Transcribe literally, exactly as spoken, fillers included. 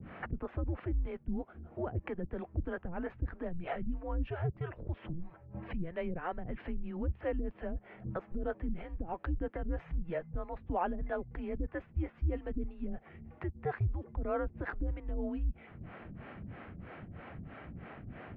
بتصرف الناتو وأكدت القدرة على استخدامها لمواجهة الخصوم. في يناير عام ألفين وثلاثة أصدرت الهند عقيدة رسمية تنص على أن القيادة السياسية المدنية تتخذ قرار استخدام النووي